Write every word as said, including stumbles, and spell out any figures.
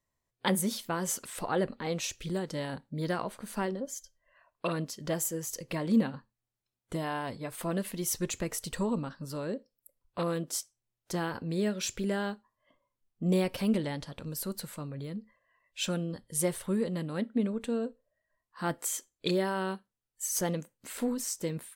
An sich war es vor allem ein Spieler, der mir da aufgefallen ist. Und das ist Galina, der ja vorne für die Switchbacks die Tore machen soll. Und da mehrere Spieler näher kennengelernt hat, um es so zu formulieren. Schon sehr früh in der neunten Minute hat er seinem Fuß, dem